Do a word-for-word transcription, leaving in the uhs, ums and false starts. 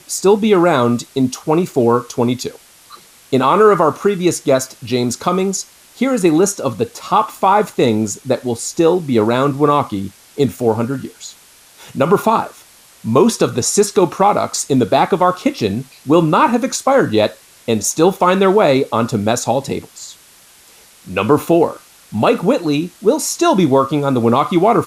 still be around in twenty-four twenty-two. In honor of our previous guest, James Cummings, here is a list of the top five things that will still be around Wanawke in four hundred years. Number five, most of the Cisco products in the back of our kitchen will not have expired yet and still find their way onto mess hall tables. Number four, Mike Whitley will still be working on the Wanawke waterfront